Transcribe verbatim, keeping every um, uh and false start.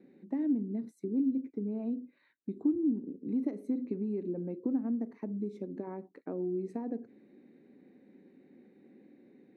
الدعم النفسي والاجتماعي بيكون ليه تأثير كبير لمّا يكون عندك حد يشجعك أو يساعدك